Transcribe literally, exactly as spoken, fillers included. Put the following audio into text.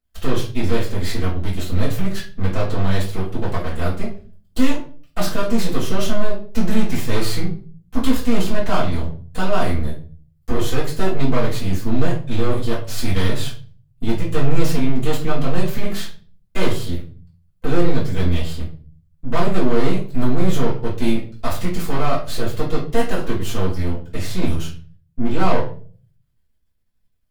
Αυτός η δεύτερη σειρά που μπήκε στο Netflix, μετά το Μαέστρο του Παπακαγκάτη. Και ας κρατήσει το Σώσαμε την τρίτη θέση, που και αυτή έχει μετάλλιο. Καλά είναι. Προσέξτε, μην παρεξηγηθούμε, λέω για σειρές, γιατί ταινίες ελληνικές πλέον το Netflix έχει. Δεν είναι ότι δεν έχει. By the way, νομίζω ότι αυτή τη φορά σε αυτό το τέταρτο επεισόδιο, αισίως, μιλάω